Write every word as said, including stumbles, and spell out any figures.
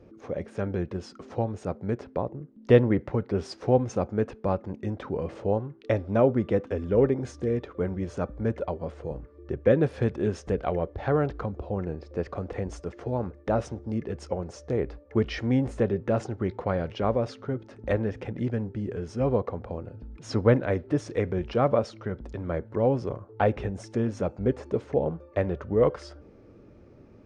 for example, this form submit button. Then we put this form submit button into a form, and now we get a loading state when we submit our form. The benefit is that our parent component that contains the form doesn't need its own state, which means that it doesn't require JavaScript, and it can even be a server component. So when I disable JavaScript in my browser, I can still submit the form and it works.